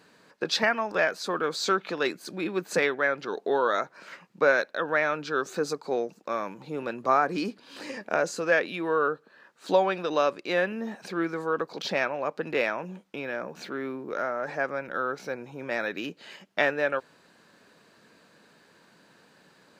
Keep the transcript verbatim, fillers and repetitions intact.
the channel that sort of circulates, we would say around your aura, but around your physical um, human body, uh, so that you are flowing the love in through the vertical channel, up and down, you know, through uh, heaven, earth, and humanity, and then